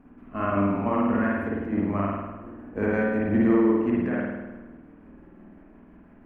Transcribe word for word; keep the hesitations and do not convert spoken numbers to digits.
en montrant effectivement une vidéo qui date